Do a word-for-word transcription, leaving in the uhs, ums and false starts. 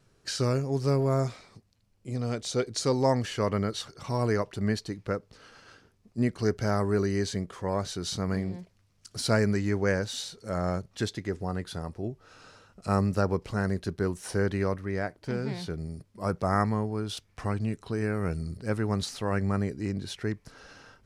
So, although, uh, you know, it's a, it's a long shot and it's highly optimistic, but nuclear power really is in crisis. I mean, mm. say in the U S, uh, just to give one example, um, they were planning to build thirty-odd reactors, mm-hmm. and Obama was pro-nuclear and everyone's throwing money at the industry.